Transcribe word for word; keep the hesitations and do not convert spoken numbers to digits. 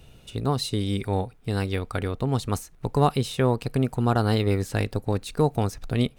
の シーイーオー 柳岡亮と申します。僕は一生客に困らないウェブサイト構築をコンセプトに